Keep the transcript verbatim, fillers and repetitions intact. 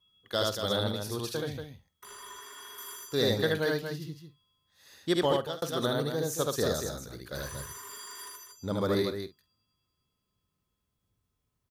Cost بنانے کی سوچ رہے ہیں تو اینکر ٹرائی کیجیے. یہ پوڈ کاسٹ بنانے کا سب سے آسان طریقہ ہے. نمبر ایک,